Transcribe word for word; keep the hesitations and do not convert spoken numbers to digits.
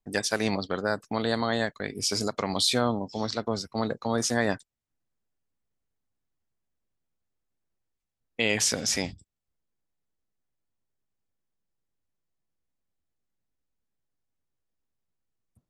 Ya salimos, ¿verdad? ¿Cómo le llaman allá? ¿Qué- ¿Esa es la promoción o cómo es la cosa? ¿Cómo le, cómo dicen allá? Eso, sí.